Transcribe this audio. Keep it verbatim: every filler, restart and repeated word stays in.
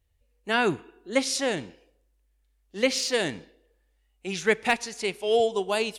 No, listen. Listen. He's repetitive all the way